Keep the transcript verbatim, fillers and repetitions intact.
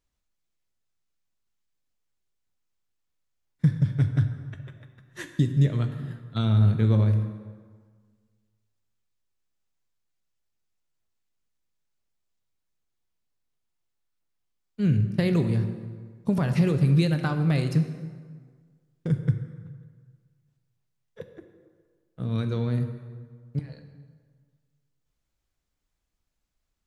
Kỷ niệm à? Ờ, được rồi. Ừ, thay đổi à? Không phải là thay đổi thành viên là tao với mày chứ. Ờ rồi.